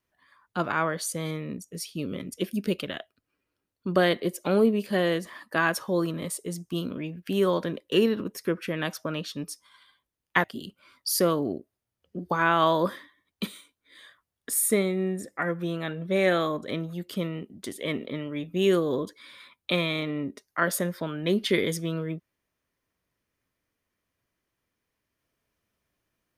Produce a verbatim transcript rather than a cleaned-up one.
of our sins as humans if you pick it up. But it's only because God's holiness is being revealed and aided with scripture and explanations. So while sins are being unveiled and you can just and, and revealed and our sinful nature is being revealed.